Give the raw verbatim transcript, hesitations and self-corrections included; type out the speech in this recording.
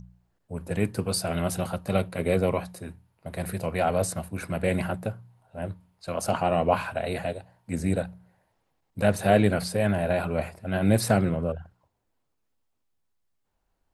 وابتديت تبص يعني مثلا خدت لك اجازه ورحت مكان فيه طبيعه بس ما فيهوش مباني حتى، تمام، سواء صحراء بحر اي حاجه جزيره، ده بيتهيألي نفسيا هيريح الواحد. انا نفسي اعمل الموضوع ده.